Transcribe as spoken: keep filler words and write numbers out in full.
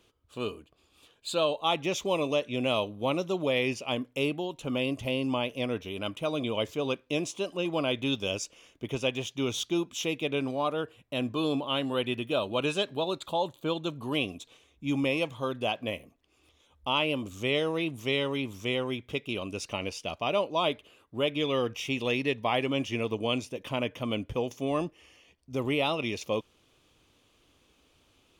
food. So I just want to let you know, one of the ways I'm able to maintain my energy, and I'm telling you, I feel it instantly when I do this, because I just do a scoop, shake it in water, and boom, I'm ready to go. What is it? Well, it's called Field of Greens. You may have heard that name. I am very, very, very picky on this kind of stuff. I don't like regular chelated vitamins, you know, the ones that kind of come in pill form. The reality is, folks,